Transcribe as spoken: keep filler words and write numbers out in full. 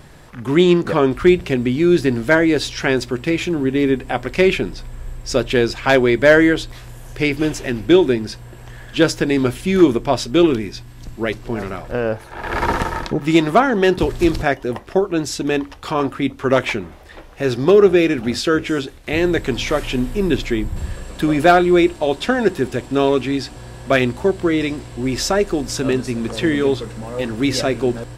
Green yep. concrete can be used in various transportation-related applications, such as highway barriers, pavements, and buildings, just to name a few of the possibilities, Wright pointed out. Uh, the environmental impact of Portland cement concrete production has motivated researchers and the construction industry to evaluate alternative technologies by incorporating recycled cementing materials and recycled